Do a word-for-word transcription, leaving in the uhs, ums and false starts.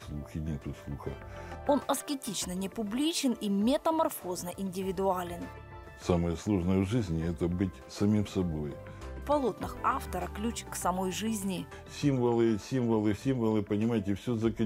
Слухи нету слуха. Он аскетично не публичен и метаморфозно индивидуален. Самое сложное в жизни – это быть самим собой. В полотнах автора ключ к самой жизни. Символы, символы, символы, понимаете, все закономерно.